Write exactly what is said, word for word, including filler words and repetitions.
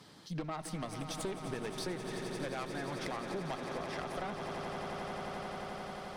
Tí domácí mazlíčci byli psi z nedávného článku Michaela Schaffera